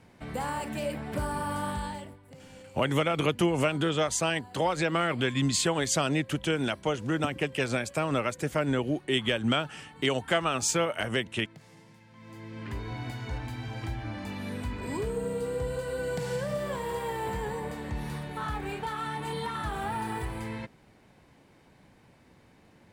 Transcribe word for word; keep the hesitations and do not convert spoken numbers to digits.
On y va là de retour, vingt-deux heures cinq, troisième heure de l'émission, et ça en est toute une. La poche bleue dans quelques instants. On aura Stéphane Leroux également. Et on commence ça avec...